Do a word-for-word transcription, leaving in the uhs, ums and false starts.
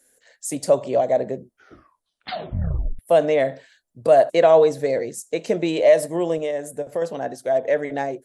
see Tokyo. I got a good fun there, but it always varies. It can be as grueling as the first one I described every night,